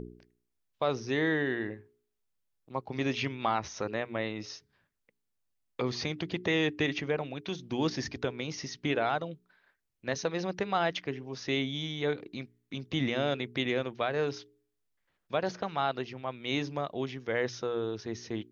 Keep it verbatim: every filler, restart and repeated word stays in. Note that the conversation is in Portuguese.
fazer uma comida de massa, né? Mas eu sinto que te- te- tiveram muitos doces que também se inspiraram nessa mesma temática de você ir eh, em- empilhando, empilhando várias, várias camadas de uma mesma ou diversas receitas.